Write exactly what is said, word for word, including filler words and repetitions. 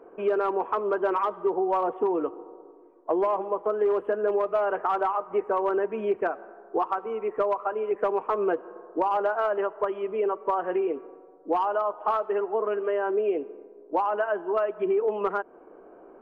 نبينا محمدا عبده ورسوله. اللهم صل وسلم وبارك على عبدك ونبيك وحبيبك وخليلك محمد وعلى آله الطيبين الطاهرين وعلى أصحابه الغر الميامين وعلى أزواجه أمهات